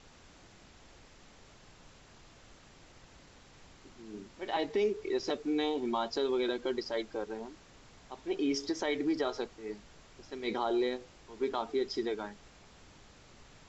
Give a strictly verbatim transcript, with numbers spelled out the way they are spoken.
But I think जैसे अपने हिमाचल वगैरह का डिसाइड कर रहे हैं हम, अपने ईस्ट साइड भी जा सकते हैं, जैसे मेघालय, वो भी काफी अच्छी जगह है।